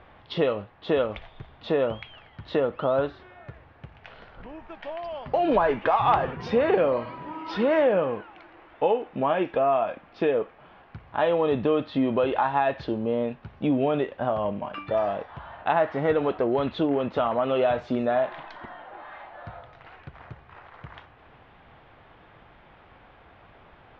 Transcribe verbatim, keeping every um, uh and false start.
Chill, chill, chill, chill, cuz. Oh my god, chill, chill. Oh my god, chill. I didn't want to do it to you, but I had to, man. You wanted, oh my god. I had to hit him with the one two one time. I know y'all seen that.